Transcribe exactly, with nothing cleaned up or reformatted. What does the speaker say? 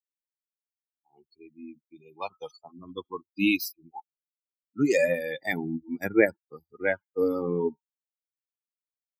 Incredibile, guarda, sta andando fortissimo. Lui è, è un è rap, rap,